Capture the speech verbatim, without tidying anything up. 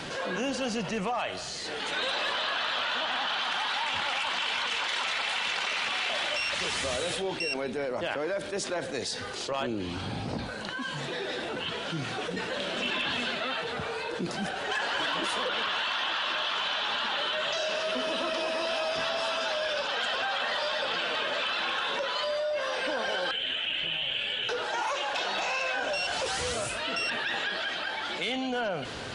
This is a device. Right, let's walk in and we'll do it right. Yeah. So we left this, left this. Right. Mm. In uh,